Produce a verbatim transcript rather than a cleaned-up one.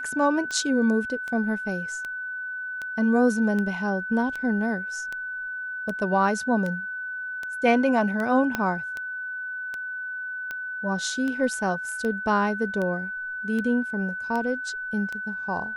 next moment she removed it from her face, and Rosamond beheld not her nurse, but the wise woman, standing on her own hearth, while she herself stood by the door leading from the cottage into the hall.